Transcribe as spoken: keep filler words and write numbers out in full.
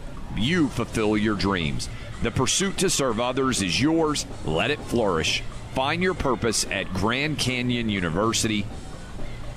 You fulfill your dreams. The pursuit to serve others is yours. Let it flourish. Find your purpose at Grand Canyon University.